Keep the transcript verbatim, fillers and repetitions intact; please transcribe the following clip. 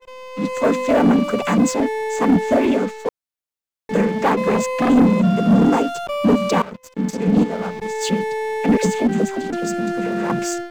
Before Pheromone could answer, some thirty or forty daggers gleaming in the moonlight moved out into the middle of the street, and her skin was heated into her ranks.